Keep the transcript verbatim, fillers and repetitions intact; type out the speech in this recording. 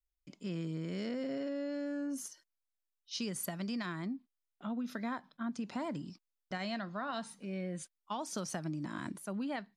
It is, she is seventy-nine. Oh, we forgot Auntie Patty. Diana Ross is also seventy-nine. So we have